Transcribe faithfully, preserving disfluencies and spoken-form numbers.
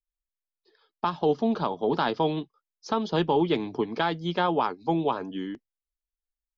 八號風球好大風，深水埗營盤街依家橫風橫雨